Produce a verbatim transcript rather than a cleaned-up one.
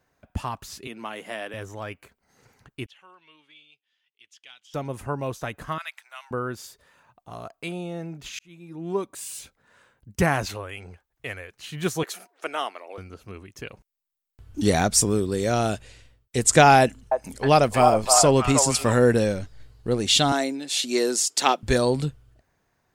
pops in my head as like it's her movie. It's got some of her most iconic numbers, uh, and she looks dazzling in it. She just looks phenomenal in this movie too. Yeah, absolutely. Uh, it's got a lot of uh, solo pieces for her to really shine. She is top billed